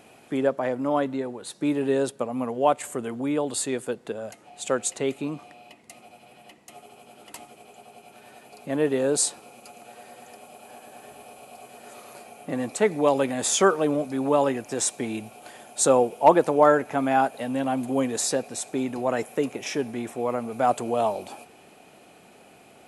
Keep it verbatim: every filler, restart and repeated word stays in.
speed up. I have no idea what speed it is, but I'm going to watch for the wheel to see if it uh, starts taking. And it is. And in TIG welding, I certainly won't be welding at this speed. So I'll get the wire to come out, and then I'm going to set the speed to what I think it should be for what I'm about to weld.